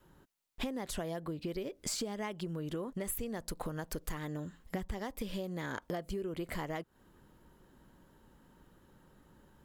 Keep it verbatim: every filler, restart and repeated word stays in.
Hena triangle igiri cia rangi mũirũ na cina tukona tutano. Gatagati hena gathiũrũrĩ ka rangi